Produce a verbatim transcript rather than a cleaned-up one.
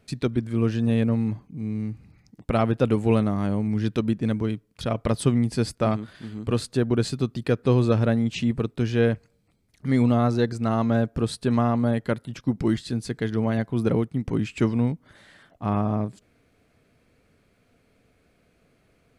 Musí to být vyloženě jenom mm, právě ta dovolená, jo? Může to být i nebo i třeba pracovní cesta, mm-hmm. prostě bude se to týkat toho zahraničí, protože my u nás, jak známe, prostě máme kartičku pojištěnce, každou má nějakou zdravotní pojišťovnu a